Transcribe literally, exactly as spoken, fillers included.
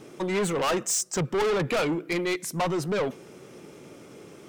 The Israelites to boil a goat in its mother's milk.